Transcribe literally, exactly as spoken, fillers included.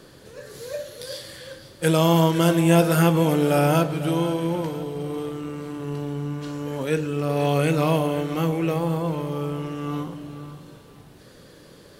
إلى من يذهب العبد إلا إلى مولاه